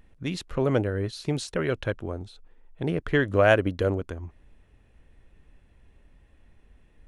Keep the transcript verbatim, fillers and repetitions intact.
These preliminaries seemed stereotyped ones, and he appeared glad to be done with them.